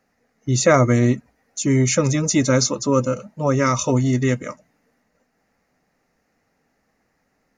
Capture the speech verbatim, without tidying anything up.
以下为据圣经记载所做的诺亚后裔列表。